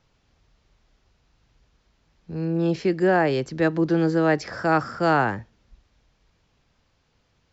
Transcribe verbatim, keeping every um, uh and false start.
нифига я тебя буду называть хаха